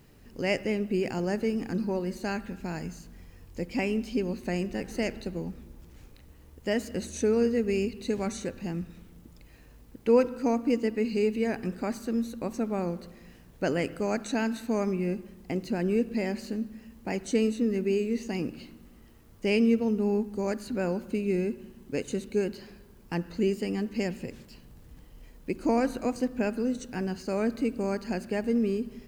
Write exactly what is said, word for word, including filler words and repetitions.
Let them be a living and holy sacrifice, the kind he will find acceptable. This is truly the way to worship him. Don't copy the behaviour and customs of the world, but let God transform you into a new person by changing the way you think. Then you will know God's will for you, which is good and pleasing and perfect. Because of the privilege and authority God has given me